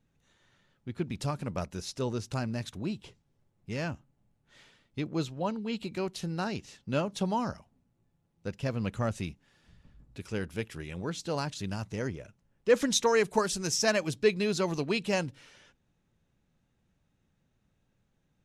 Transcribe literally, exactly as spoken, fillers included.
We could be talking about this still this time next week. Yeah. It was one week ago tonight, no, tomorrow, that Kevin McCarthy declared victory, and we're still actually not there yet. Different story, of course, in the Senate. It was big news over the weekend.